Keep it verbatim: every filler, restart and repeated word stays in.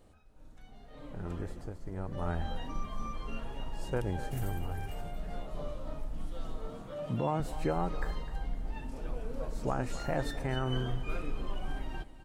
I'm just testing out my settings here. My Boss Jock slash Tascam